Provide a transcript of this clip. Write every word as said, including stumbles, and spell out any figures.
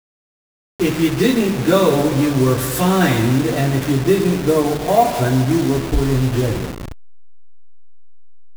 If you didn't go, you were fined, and if you didn't go often, you were put in jail.